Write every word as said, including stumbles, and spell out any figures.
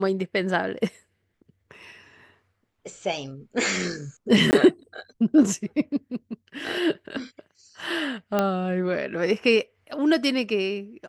Como indispensable. Same. Sí. Ay, bueno, es que uno tiene que,